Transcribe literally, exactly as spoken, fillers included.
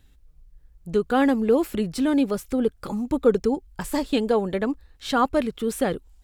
దుకాణంలో ఫ్రిజ్లోని వస్తువులు కంపు కొడుతూ, అసహ్యంగా ఉండడం షాపర్లు చూశారు.